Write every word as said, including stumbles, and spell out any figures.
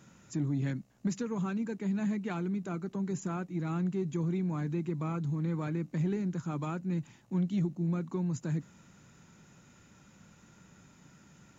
हासिल हुई है। मिस्टर रूहानी का कहना है कि आलमी ताकतों के साथ ईरान के जौहरी मुआहदे के बाद होने वाले पहले इंतखाबात ने उनकी हुकूमत को मुस्तहक